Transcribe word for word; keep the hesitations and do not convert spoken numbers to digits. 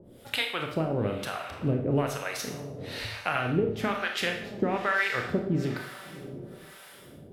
Cake with a flower on top, like lots of icing. Uh, mint chocolate chip, strawberry, or cookies and cream.